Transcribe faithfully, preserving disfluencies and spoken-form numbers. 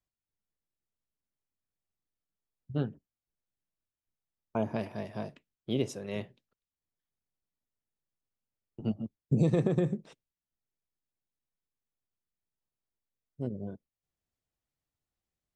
うん。はいはいはいはい。いいですよね。うんうんうん。